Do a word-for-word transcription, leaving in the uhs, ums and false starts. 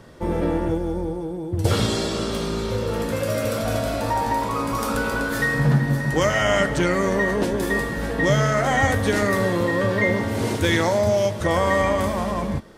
Where do, where do they all come?